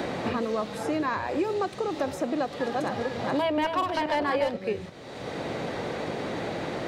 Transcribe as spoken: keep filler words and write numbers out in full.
waxaan waa ku siinaa yom ma ku rabtaa bisabilaad ku rabtaa wallahi ma qabo shaqeynaa yoomkii